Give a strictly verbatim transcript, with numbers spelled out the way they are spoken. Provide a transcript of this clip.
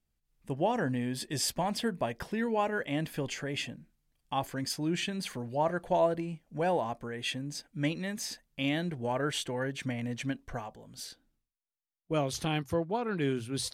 The Water News is sponsored by Clearwater and Filtration, offering solutions for water quality, well operations, maintenance, and water storage management problems. Well, it's time for Water News with